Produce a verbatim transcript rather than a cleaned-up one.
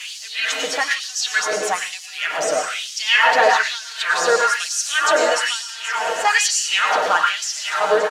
and reach potential customers inside every episode. To advertise your service by sponsoring this podcast, send us an email to podcast